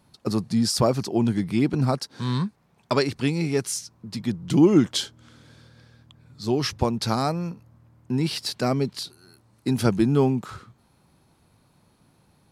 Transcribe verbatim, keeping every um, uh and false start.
also die es zweifelsohne gegeben hat. Mhm. Aber ich bringe jetzt die Geduld so spontan nicht damit in Verbindung,